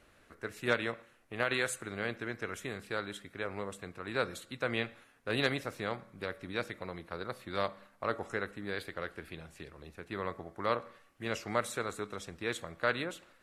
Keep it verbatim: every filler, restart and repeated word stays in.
terciario en áreas predominantemente residenciales que crean nuevas centralidades y también la dinamización de la actividad económica de la ciudad al acoger actividades de carácter financiero. La iniciativa Banco Popular viene a sumarse a las de otras entidades bancarias